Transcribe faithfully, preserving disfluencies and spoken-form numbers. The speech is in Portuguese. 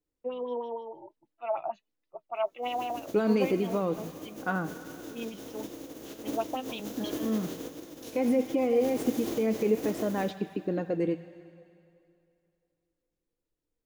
Planeta de volta. Ah. Isso, exatamente. Hum. Quer dizer que é esse que tem aquele personagem que fica na cadeira